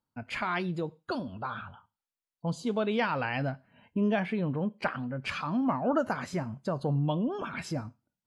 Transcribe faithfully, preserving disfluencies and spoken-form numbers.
那差异就更大了。从西伯利亚来的应该是一种长着长毛的大象，叫做猛犸象。